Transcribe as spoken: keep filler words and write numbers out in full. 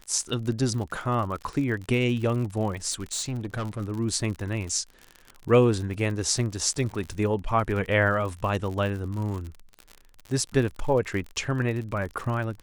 midst of the dismal calm, a clear, gay, young voice, which seemed to come from the Rue Saint-Denis, rose and began to sing distinctly to the old popular air of By the Light of the Moon. This bit of poetry terminated by a cry like